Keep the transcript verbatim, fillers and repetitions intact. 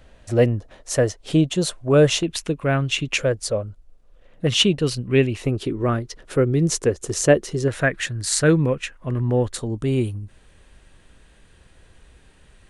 Lind says he just worships the ground she treads on, and she doesn't really think it right for a minster to set his affections so much on a mortal being.